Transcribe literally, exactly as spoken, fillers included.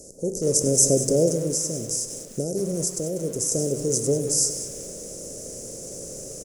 Hopelessness had dulled every sense, not even a start at the sound of his voice.